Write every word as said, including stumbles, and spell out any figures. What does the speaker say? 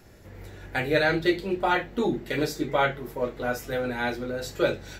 And here I am taking part two, chemistry part two for class eleven as well as twelve.